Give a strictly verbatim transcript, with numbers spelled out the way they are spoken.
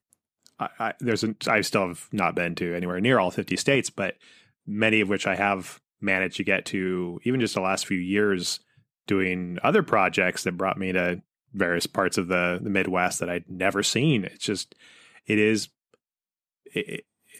I, I, there's a, I still have not been to anywhere near all fifty states, but many of which I have managed to get to, even just the last few years, doing other projects that brought me to various parts of the, the Midwest that I'd never seen. It's just, it is, it,